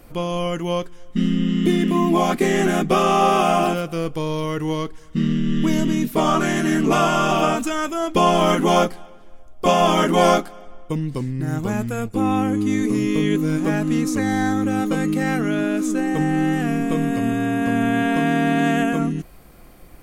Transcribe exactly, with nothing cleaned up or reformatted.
boardwalk. People walking about under the boardwalk. We'll be falling in love under the boardwalk. Boardwalk. Bum, bum, now bum, at the park you bum, hear bum, the bum, happy sound of bum, a carousel. Bum, bum, bum, bum, bum, bum.